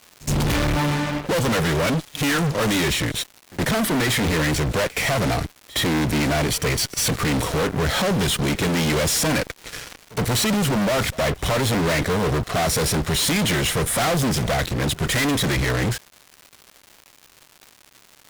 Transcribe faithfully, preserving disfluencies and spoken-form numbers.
Welcome, everyone. Here are the issues. The confirmation hearings of Brett Kavanaugh to the United States Supreme Court were held this week in the U S Senate. The proceedings were marked by partisan rancor over process and procedures for thousands of documents pertaining to the hearings.